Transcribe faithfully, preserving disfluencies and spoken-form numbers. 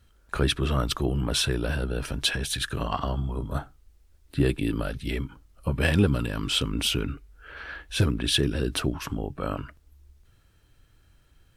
Crispus og hans kone Marcella havde været fantastiske og rare mod mig. De havde givet mig et hjem og behandlet mig nærmest som en søn, selvom de selv havde to små børn.